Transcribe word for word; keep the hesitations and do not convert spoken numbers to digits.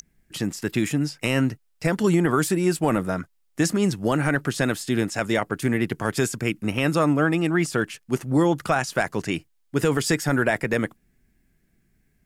institutions, and Temple University is one of them. This means one hundred percent of students have the opportunity to participate in hands-on learning and research with world-class faculty. With over six hundred academic